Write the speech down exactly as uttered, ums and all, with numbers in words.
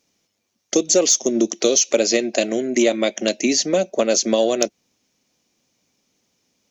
Tots els conductors presenten un diamagnetisme quan es mouen a